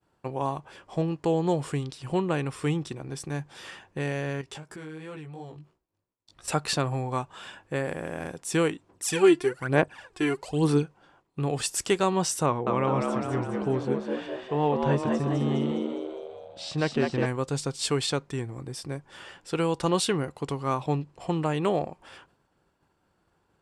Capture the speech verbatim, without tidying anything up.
のは本当の雰囲気、本来の雰囲気なんですね。えー、客よりも作者の方が、えー、強い強いというかね、という構図の押し付けがましさを表しているような構図を大切にしなきゃいけない私たち消費者っていうのはですね、それを楽しむことが 本, 本来の